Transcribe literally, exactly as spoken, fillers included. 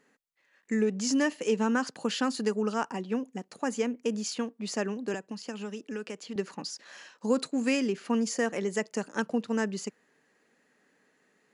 Le dix-neuf et vingt mars prochain se déroulera à Lyon la troisième édition du Salon de la conciergerie locative de France. Retrouvez les fournisseurs et les acteurs incontournables du secteur